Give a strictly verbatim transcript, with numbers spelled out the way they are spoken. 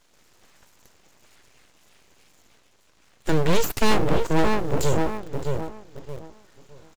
Английская буква Г.